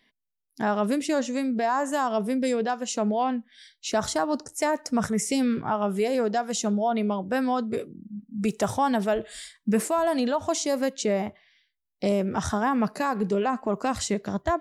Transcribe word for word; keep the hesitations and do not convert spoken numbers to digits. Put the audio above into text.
הערבים שיושבים בעזה, ערבים ביהודה ושומרון, שעכשיו עוד קצת מכניסים ערביי יהודה ושומרון עם הרבה מאוד ביטחון, אבל בפועל אני לא חושבת שאחרי המכה הגדולה כל כך שקרתה